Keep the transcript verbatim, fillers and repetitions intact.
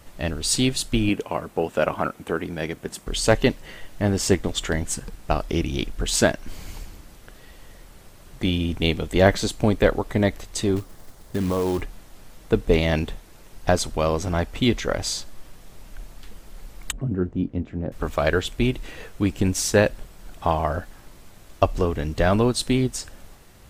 and receive speed are both at one hundred thirty megabits per second, and the signal strength's about eighty-eight percent. The name of the access point that we're connected to, the mode, the band, as well as an I P address. Under the internet provider speed, we can set our upload and download speeds,